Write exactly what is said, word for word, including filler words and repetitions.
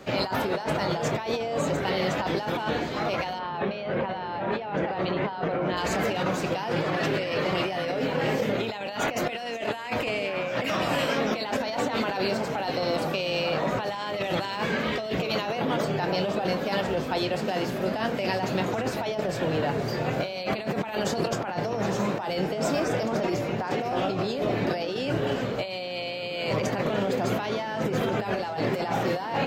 En la ciudad, están en las calles, están en esta plaza que cada mes, cada día va a estar amenizada por una sociedad musical como, este, como el día de hoy. Y la verdad es que espero de verdad que, que las fallas sean maravillosas para todos, que ojalá de verdad todo el que viene a vernos y también los valencianos y los falleros que la disfrutan tengan las mejores fallas de su vida. Eh, creo que para nosotros, para todos, es un paréntesis, hemos de disfrutarlo, vivir, reír, eh, estar con nuestras fallas, disfrutar de la, de la ciudad